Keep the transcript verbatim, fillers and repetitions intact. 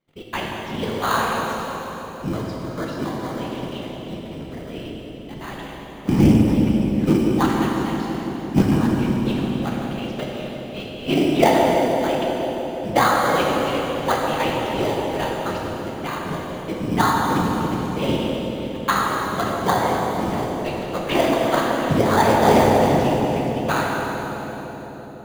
the idealized, most personal relationship you can really imagine. Like, not have sex, not, you know, whatever case, but in general, like, that relationship, like the ideal for that person to adapt with, is not going to be the same as what it was, you know, like, preparing for that.